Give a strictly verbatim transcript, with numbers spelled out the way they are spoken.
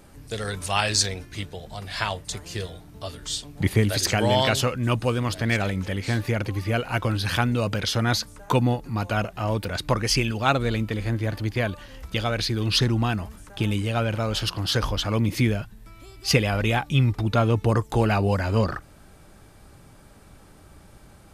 Dice el fiscal del caso, no podemos tener a la inteligencia artificial aconsejando a personas cómo matar a otras, porque si en lugar de la inteligencia artificial llega a haber sido un ser humano quien le llega a haber dado esos consejos al homicida, se le habría imputado por colaborador.